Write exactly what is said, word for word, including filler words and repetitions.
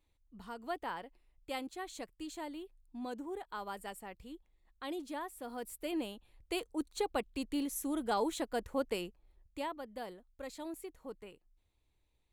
भागवतार त्यांच्या शक्तिशाली, मधुर आवाजासाठी आणि ज्या सहजतेने ते उच्च पट्टीतील सूर गाऊ शकत होते त्याबद्दल प्रशंसित होते.